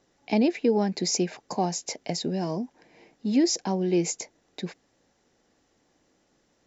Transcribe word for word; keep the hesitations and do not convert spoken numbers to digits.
And if you want to save cost as well, use our list to